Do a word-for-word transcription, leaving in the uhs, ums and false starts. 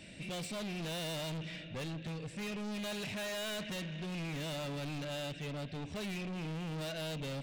فصلى بل تؤثرون الحياة الدنيا والآخرة خير وأبقى